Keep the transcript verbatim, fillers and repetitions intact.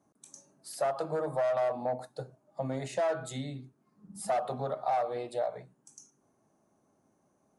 ਸਤਿਗੁਰ ਵਾਲਾ ਮੁਖਤ ਹਮੇਸ਼ਾ ਜੀਅ ਸਤਿਗੁਰ ਆਵੇ ਜਾਵੇ